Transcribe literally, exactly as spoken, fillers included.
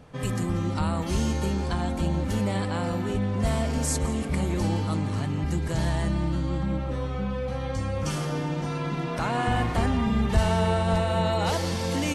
Itong awiting aking inaawit, nais ko'y kayo ang handugan. Tatanda